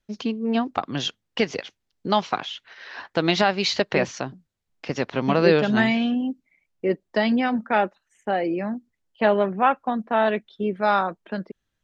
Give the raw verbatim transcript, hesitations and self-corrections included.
sentido nenhum, pá, mas quer dizer, não faz. Também já viste a Eu, peça. Quer dizer, por amor de sim, eu Deus, não é? também eu tenho um bocado de receio que ela vá contar aqui, vá, portanto,